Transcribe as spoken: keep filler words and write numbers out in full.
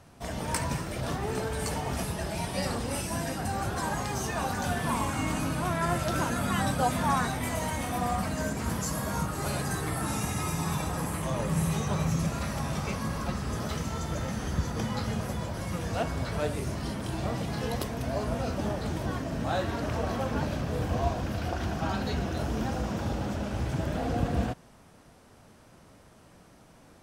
的话，